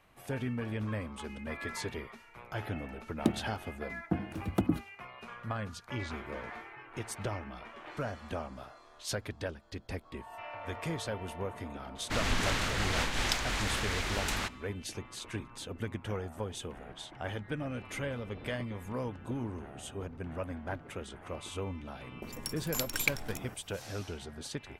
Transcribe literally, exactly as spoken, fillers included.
thirty million names in the Naked City. I can only pronounce half of them. Mine's easy, though. It's Dharma, Brad Dharma, psychedelic detective. The case I was working on stuck like light, atmospheric lighting, rain-slicked streets, obligatory voiceovers. I had been on a trail of a gang of rogue gurus who had been running mantras across zone lines. This had upset the hipster elders of the city.